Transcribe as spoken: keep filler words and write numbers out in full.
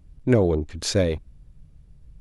No one could say.